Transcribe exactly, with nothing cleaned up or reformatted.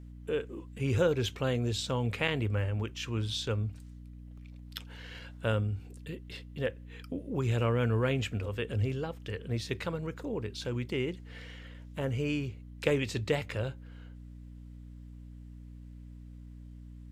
uh, he heard us playing this song Candyman, which was, um, um, you know, we had our own arrangement of it, and he loved it, and he said, come and record it. So we did, and he gave it to Decca,